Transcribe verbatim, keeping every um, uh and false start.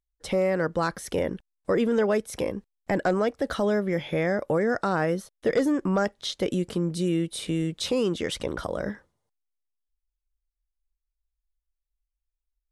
tan or black skin, or even their white skin. And unlike the color of your hair or your eyes, there isn't much that you can do to change your skin color.